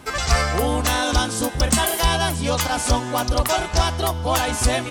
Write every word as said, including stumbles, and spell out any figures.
Unas van super cargadas y otras son cuatro por cuatro, por ahí se